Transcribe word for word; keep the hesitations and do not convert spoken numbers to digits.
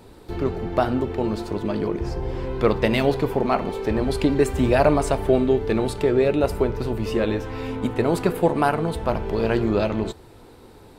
preocupando por nuestros mayores, pero tenemos que formarnos, tenemos que investigar más a fondo, tenemos que ver las fuentes oficiales y tenemos que formarnos para poder ayudarlos.